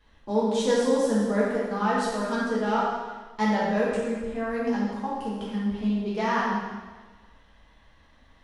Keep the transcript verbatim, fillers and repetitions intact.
Old chisels and broken knives were hunted up, and a boat repairing and caulking campaign began.